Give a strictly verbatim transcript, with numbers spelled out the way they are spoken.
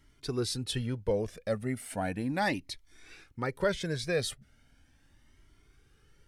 to listen to you both every Friday night. My question is this.